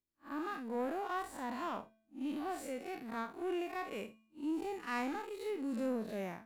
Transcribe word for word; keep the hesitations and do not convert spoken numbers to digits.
ᱟᱢᱟᱜ ᱜᱚᱲᱚ ᱟᱨ ᱥᱟᱨᱦᱟᱣ ᱢᱤᱫ ᱦᱚᱲ ᱥᱮᱪᱮᱫ ᱜᱟᱹᱠᱷᱩᱲ ᱞᱮᱠᱟᱛᱮ ᱤᱧ ᱴᱷᱮᱱ ᱟᱭᱢᱟ ᱠᱤᱪᱷᱩᱭ ᱵᱩᱡᱷᱟᱹᱣ ᱦᱚᱪᱚᱭᱟ।